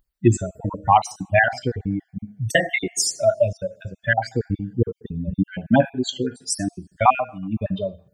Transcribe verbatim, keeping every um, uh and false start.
is a former Protestant pastor. He decades uh, as, a, as a pastor, he worked in the United Methodist Church, Assembly of God, the Evangelical